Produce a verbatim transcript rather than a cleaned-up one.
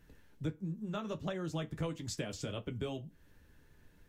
The, none of the players like the coaching staff setup, and Bill